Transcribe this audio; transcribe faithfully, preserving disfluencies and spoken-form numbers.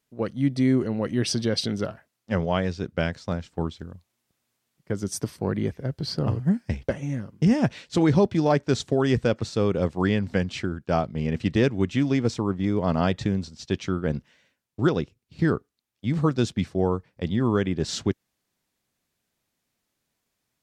what you do and what your suggestions are. And why is it backslash four zero? Because it's the fortieth episode. All right. Bam. Yeah. So we hope you like this fortieth episode of Reinventure dot me. And if you did, would you leave us a review on iTunes and Stitcher? And really, here, you've heard this before, and you're ready to switch